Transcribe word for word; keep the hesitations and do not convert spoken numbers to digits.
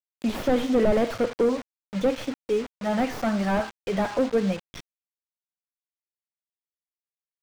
Il s'agit de la lettre O diacritée d'un accent grave et d'un ogonek.